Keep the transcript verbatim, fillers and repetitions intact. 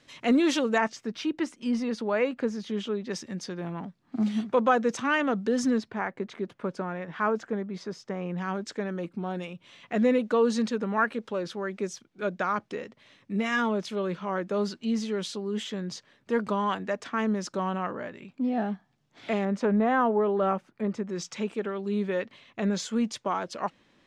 And usually that's the cheapest, easiest way because it's usually just incidental. Mm-hmm. But by the time a business package gets put on it, how it's going to be sustained, how it's going to make money, and then it goes into the marketplace where it gets adopted, now it's really hard. Those easier solutions, they're gone. That time is gone already. Yeah. And so now we're left into this take it or leave it, and the sweet spots are